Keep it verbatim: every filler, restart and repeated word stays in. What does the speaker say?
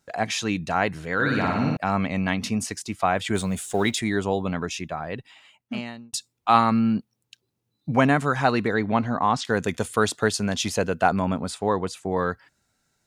actually died very young um, in nineteen sixty-five. She was only forty-two years old whenever she died. And um, whenever Halle Berry won her Oscar, like the first person that she said that that moment was for was for